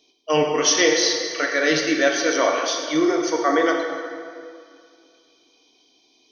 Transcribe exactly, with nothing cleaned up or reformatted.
El procés requereix diverses hores i un enfocament a curt.